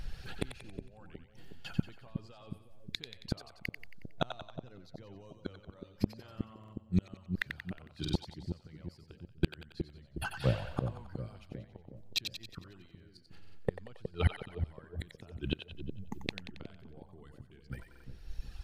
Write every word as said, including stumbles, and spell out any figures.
issue a warning because of TikTok. Oh, I thought it was Go Woke, though, bro. No, no. I was just thinking something else that they, they're into. Like, well, oh gosh, people. Just, it really is. As much as it hurts my heart, it's time to just turn your back and walk away from Disney.